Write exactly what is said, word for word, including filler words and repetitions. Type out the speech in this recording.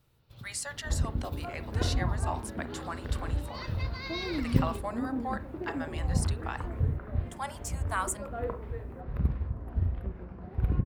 Researchers hope they'll be able to share results by twenty twenty-four. For the California Report, I'm Amanda Stupai. twenty-two thousand